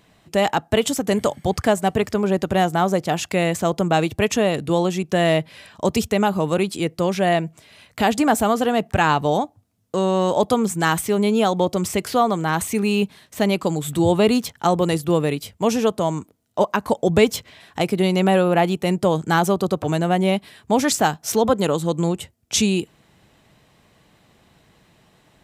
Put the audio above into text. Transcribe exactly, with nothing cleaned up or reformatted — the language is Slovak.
A prečo sa tento podcast, napriek tomu, že je to pre nás naozaj ťažké sa o tom baviť, prečo je dôležité o tých témach hovoriť, je to, že každý má samozrejme právo o tom znásilnení alebo o tom sexuálnom násilí sa niekomu zdôveriť alebo nezdôveriť. Môžeš o tom o, ako obeť, aj keď oni nemajú radi tento názov, toto pomenovanie, môžeš sa slobodne rozhodnúť, či